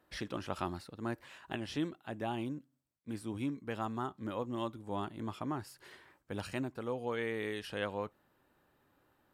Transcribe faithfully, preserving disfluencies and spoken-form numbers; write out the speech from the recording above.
השלטון של החמאס. זאת אומרת, אנשים עדיין מזוהים ברמה מאוד מאוד גבוהה עם החמאס, ולכן אתה לא רואה שיירות